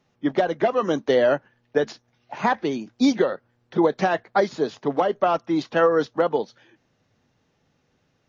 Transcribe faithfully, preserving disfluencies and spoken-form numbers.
You've got a government there that's happy, eager to attack ISIS, to wipe out these terrorist rebels.